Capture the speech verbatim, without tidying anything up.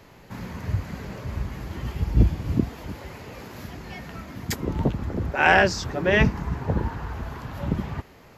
bas kami.